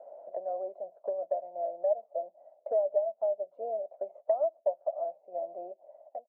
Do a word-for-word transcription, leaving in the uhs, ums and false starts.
at the Norwegian School of Veterinary Medicine to identify the gene that's responsible for R C N D and